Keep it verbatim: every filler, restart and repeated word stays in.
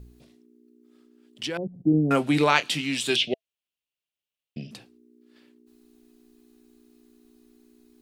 Just, you know, we like to use this word.